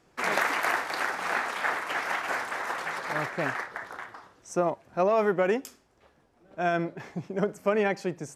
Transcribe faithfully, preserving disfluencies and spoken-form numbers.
Okay. So, hello everybody. Um, you know, it's funny actually to